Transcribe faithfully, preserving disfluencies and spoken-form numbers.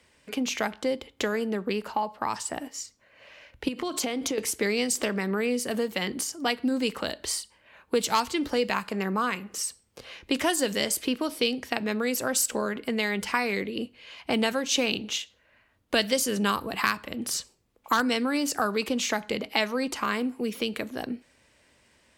constructed during the recall process. People tend to experience their memories of events like movie clips, which often play back in their minds. Because of this, people think that memories are stored in their entirety and never change, but this is not what happens. Our memories are reconstructed every time we think of them.